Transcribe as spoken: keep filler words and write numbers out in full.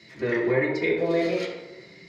The wedding table, maybe?